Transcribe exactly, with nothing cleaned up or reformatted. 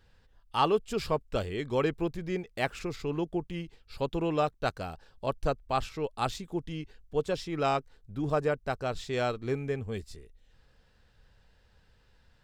আলোচ্য সপ্তাহে গড়ে প্রতিদিন একশো ষোল কোটি সতেরো লাখ টাকা অর্থাৎ পাঁচশো আশি কোটি পঁচাশি লাখ দু হাজার টাকার শেয়ার লেনদেন হয়েছে